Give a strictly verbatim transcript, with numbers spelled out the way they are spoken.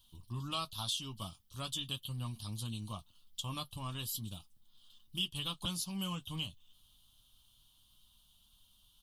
룰라 다 시우바 브라질 대통령 당선인과 전화통화를 했습니다. 미 백악관 성명을 통해